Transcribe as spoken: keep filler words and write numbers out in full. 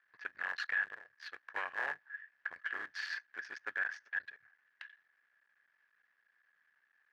No scandal, so Poirot concludes this is the best ending.